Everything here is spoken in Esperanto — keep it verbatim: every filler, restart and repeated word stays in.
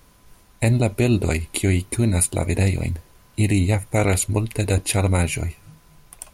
En la bildoj, kiuj kunas la videojn, ili ja faras multe da ĉarmaĵoj.